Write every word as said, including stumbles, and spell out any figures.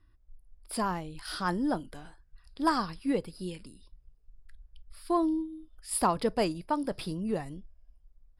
在寒冷的腊月的夜里，风扫着北方的平原，